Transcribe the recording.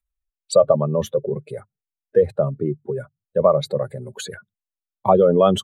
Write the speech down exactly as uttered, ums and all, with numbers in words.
Sataman nostokurkia, tehtaan piippuja ja varastorakennuksia. Ajoin Lands